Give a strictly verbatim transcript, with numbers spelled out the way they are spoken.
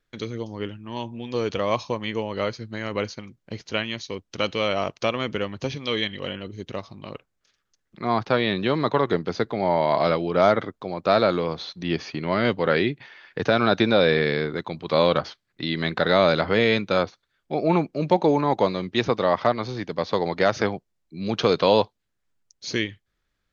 Entonces como que los nuevos mundos de trabajo a mí como que a veces medio me parecen extraños o trato de adaptarme, pero me está yendo bien igual en lo que estoy trabajando ahora. No, está bien. Yo me acuerdo que empecé como a laburar como tal a los diecinueve por ahí. Estaba en una tienda de, de computadoras y me encargaba de las ventas. U- Uno, un poco uno cuando empieza a trabajar, no sé si te pasó, como que haces mucho de todo. Sí,